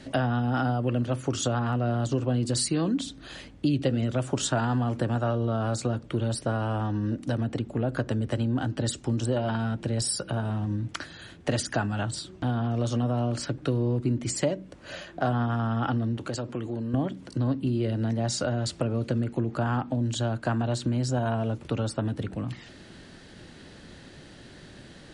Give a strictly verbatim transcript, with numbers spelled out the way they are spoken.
Eh, volem reforçar les urbanitzacions i també reforçar amb el tema de les lectures de, de matrícula, que també tenim en tres punts de tres, eh, tres càmeres. A la zona del sector vint-i-set, eh, en el que és el polígon nord, no? I en allà es, es preveu també col·locar onze càmeres més de lectures de matrícula.